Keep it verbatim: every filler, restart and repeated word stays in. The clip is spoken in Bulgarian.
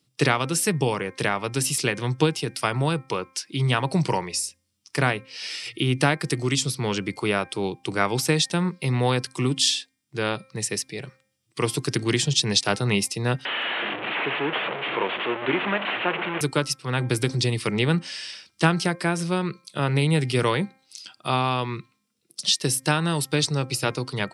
Трябва да се боря, трябва да си следвам пътя, това е моя път и няма компромис. Край. И тая категоричност, може би, която тогава усещам, е моят ключ да не се спирам. Просто категоричност, че нещата наистина се случват. Просто дори в момента, за която ти споменах Бездъх на Дженифър Нивън, там тя казва, а, нейният герой а, ще стана успешна писателка някой